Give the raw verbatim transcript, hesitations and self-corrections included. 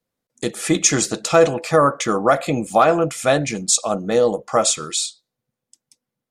It features the title character wreaking violent vengeance on male oppressors.